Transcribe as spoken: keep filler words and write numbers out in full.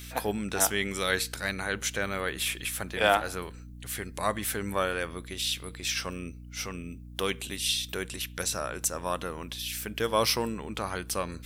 krumm, deswegen ja. sage ich dreieinhalb Sterne, weil ich, ich fand den, ja. also für einen Barbie-Film war der wirklich, wirklich schon, schon deutlich, deutlich besser als erwartet und ich finde, der war schon unterhaltsam.